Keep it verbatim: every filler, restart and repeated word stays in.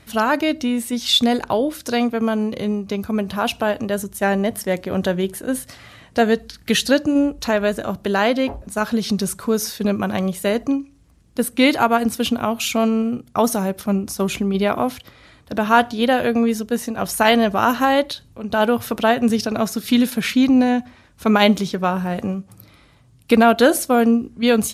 Frage, die sich schnell aufdrängt, wenn man in den Kommentarspalten der sozialen Netzwerke unterwegs ist. Da wird gestritten, teilweise auch beleidigt. Sachlichen Diskurs findet man eigentlich selten. Das gilt aber inzwischen auch schon außerhalb von Social Media oft. Da beharrt jeder irgendwie so ein bisschen auf seine Wahrheit und dadurch verbreiten sich dann auch so viele verschiedene vermeintliche Wahrheiten. Genau das wollen wir uns